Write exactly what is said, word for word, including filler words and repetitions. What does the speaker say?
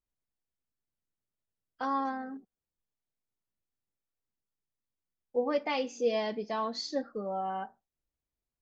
嗯，我会带一些比较适合